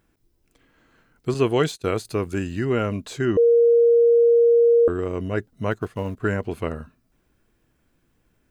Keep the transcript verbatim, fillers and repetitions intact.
This is a voice test of the U M two uh, mic- microphone preamplifier.